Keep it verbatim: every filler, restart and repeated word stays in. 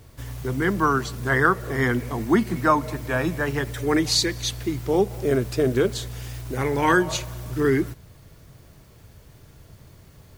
the members there, and a week ago today, they had twenty-six people in attendance, not a large group.